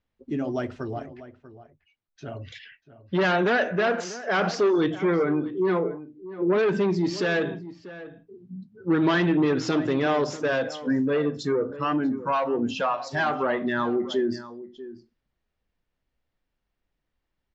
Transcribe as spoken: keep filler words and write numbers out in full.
you know, like for like. So, so. Yeah, that that's absolutely true. And you know, one of the things you said reminded me of something else that's related to a common problem shops have right now, which is